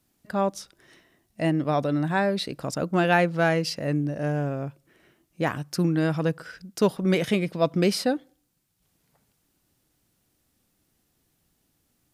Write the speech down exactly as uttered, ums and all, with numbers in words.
had. En we hadden een huis. Ik had ook mijn rijbewijs. En uh, ja, toen uh, had ik toch, ging ik wat missen.